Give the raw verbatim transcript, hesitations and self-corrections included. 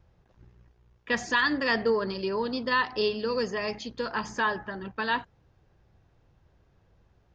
Cassandra, Adone, Leonida e il loro esercito assaltano il palazzo